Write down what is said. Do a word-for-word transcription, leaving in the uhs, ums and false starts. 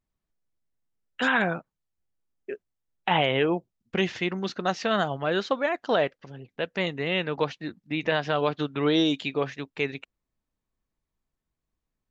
Cara, é, eu prefiro música nacional, mas eu sou bem eclético, velho. Dependendo, eu gosto de, de internacional, eu gosto do Drake, gosto do Kendrick